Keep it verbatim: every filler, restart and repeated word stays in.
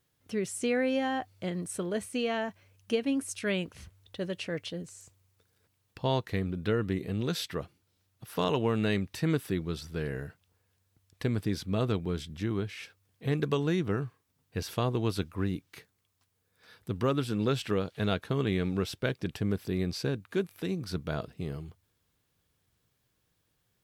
through Syria and Cilicia, giving strength to the churches. Paul came to Derbe and Lystra. A follower named Timothy was there. Timothy's mother was Jewish and a believer. His father was a Greek. The brothers in Lystra and Iconium respected Timothy and said good things about him.